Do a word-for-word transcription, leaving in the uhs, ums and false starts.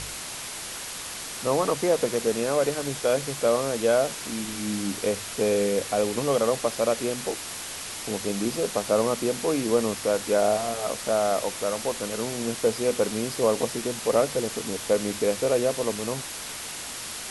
No, bueno, fíjate que tenía varias amistades que estaban allá y este, algunos lograron pasar a tiempo, como quien dice, pasaron a tiempo y bueno, o sea, ya, o sea, optaron por tener una especie de permiso o algo así temporal que les permi- permitiera estar allá por lo menos